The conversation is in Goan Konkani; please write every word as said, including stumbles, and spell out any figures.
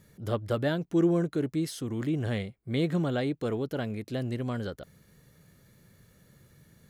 धबधब्यांक पुरवण करपी सुरुली न्हंय मेघमलाई पर्वतरांगेंतल्यान निर्माण जाता.